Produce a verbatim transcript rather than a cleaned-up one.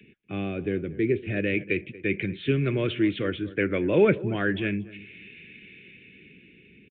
Uh, they're the biggest headache. They, they consume the most resources. They're the lowest margin.